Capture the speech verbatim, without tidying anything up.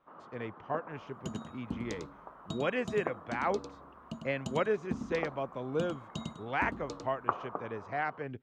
in a partnership with the P G A. What is it about, and what does this say about the LIV lack of partnership that has happened